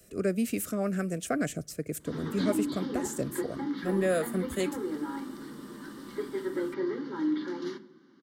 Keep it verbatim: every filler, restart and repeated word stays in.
Oder wie viele Frauen haben denn Schwangerschaftsvergiftungen? Wie häufig kommt das denn vor? Wenn wir von Prä